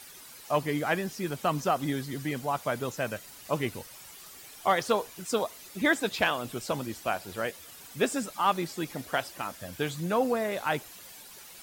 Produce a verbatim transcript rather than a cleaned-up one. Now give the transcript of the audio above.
Okay, I didn't see the thumbs up. You, you're being blocked by Bill's head there. Okay, cool. All right, so so here's the challenge with some of these classes, right? This is obviously compressed content. There's no way I